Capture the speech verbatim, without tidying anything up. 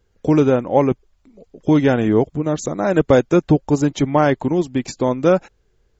qo'lidan olib qo'ygani yo'q bu narsani. Ayni paytda to'qqizinchi may kuni O'zbekistonda